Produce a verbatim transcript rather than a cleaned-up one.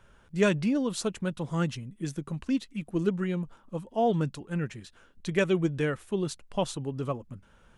The ideal of such mental hygiene is the complete equilibrium of all mental energies, together with their fullest possible development.